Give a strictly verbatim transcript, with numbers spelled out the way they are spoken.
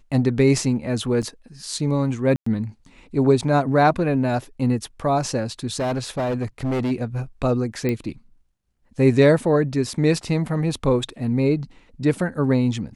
and debasing as was Simon's regimen, it was not rapid enough in its process to satisfy the Committee of Public Safety. They therefore dismissed him from his post and made different arrangements.